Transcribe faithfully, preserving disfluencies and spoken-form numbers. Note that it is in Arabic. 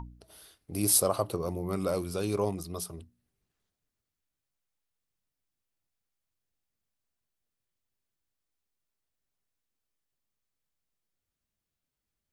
دي الصراحة بتبقى مملة أوي زي رامز مثلا.